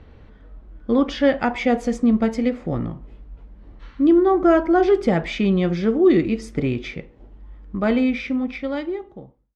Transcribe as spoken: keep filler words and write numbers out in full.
Лучше общаться с ним по телефону. Немного отложите общение вживую и встречи. Болеющему человеку